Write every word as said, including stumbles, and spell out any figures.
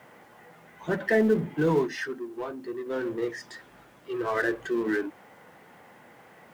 What kind of blow should one deliver next in order to